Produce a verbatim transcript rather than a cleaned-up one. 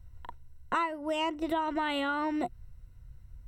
I landed on my own